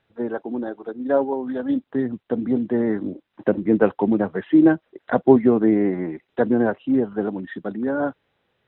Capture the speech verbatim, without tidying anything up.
de la comuna de Curanilahua, obviamente, también de también de las comunas vecinas, apoyo de camiones aljiber de la municipalidad,